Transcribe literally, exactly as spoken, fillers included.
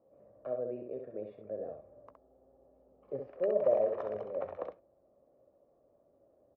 I will leave information below. There's four bells in here.